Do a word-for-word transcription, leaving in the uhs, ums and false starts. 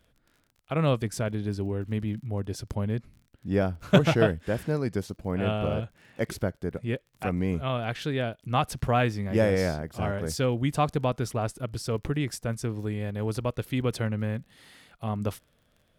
I don't know if excited is a word, maybe more disappointed. Yeah, for sure. Definitely disappointed, uh, but expected yeah, from me. Oh, actually, yeah. Not surprising, I yeah, guess. Yeah, yeah, exactly. All right. So we talked about this last episode pretty extensively, and it was about the FIBA tournament. Um, the f-